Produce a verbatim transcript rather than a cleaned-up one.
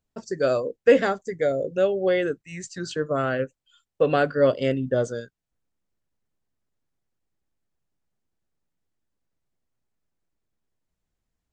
have to go. They have to go. No way that these two survive, but my girl Annie doesn't.